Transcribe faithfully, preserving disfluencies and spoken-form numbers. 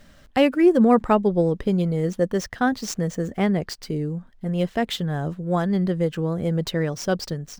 I agree the more probable opinion is that this consciousness is annexed to, and the affection of, one individual immaterial substance.